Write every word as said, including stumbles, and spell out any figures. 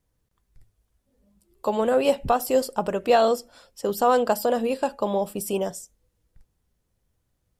Como no había espacios apropiados, se usaban casonas viejas como oficinas.